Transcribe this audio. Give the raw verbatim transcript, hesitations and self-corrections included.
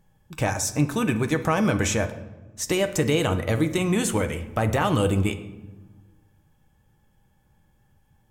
Podcasts included with your Prime membership. Stay up to date on everything newsworthy by downloading the